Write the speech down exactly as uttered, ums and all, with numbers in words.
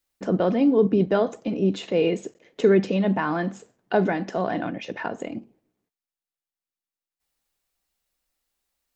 building will be built in each phase to retain a balance of rental and ownership housing.